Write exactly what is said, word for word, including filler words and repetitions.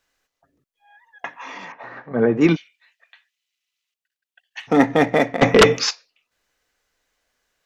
مناديل.